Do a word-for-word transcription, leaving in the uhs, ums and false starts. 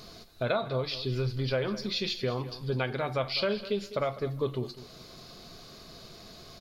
Radość ze zbliżających się świąt wynagradza wszelkie straty w gotówce.